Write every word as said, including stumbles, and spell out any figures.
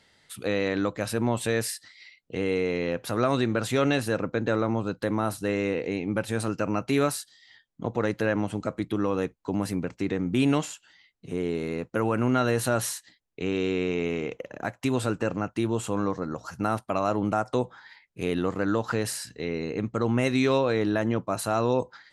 eh, lo que hacemos es, eh, pues hablamos de inversiones, de repente hablamos de temas de eh, inversiones alternativas, ¿no? Por ahí traemos un capítulo de cómo es invertir en vinos, eh, pero bueno, una de esas eh, activos alternativos son los relojes. Nada más para dar un dato, eh, los relojes eh, en promedio el año pasado